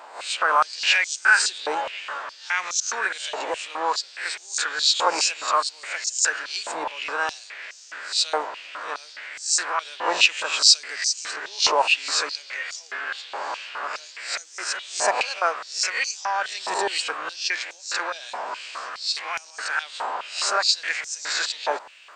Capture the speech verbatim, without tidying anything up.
Sorry, like to change massively how much cooling effect you get from water, because water is twenty-seven times more effective at taking heat from your body than air. So, you know, this is why the windshield protection is so good, to keep the water off you so you don't get cold. Okay? So it's a, it's a clever, it's a really hard thing to do, is to judge what to wear. Which is why I like to have a selection of different things just in case.